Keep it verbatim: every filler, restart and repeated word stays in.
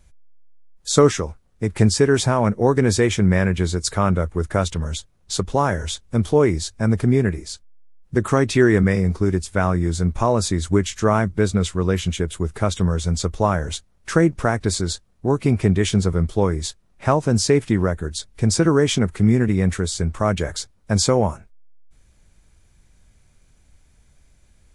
Social. It considers how an organization manages its conduct with customers, suppliers, employees, and the communities. The criteria may include its values and policies which drive business relationships with customers and suppliers, trade practices, working conditions of employees, health and safety records, consideration of community interests in projects, and so on.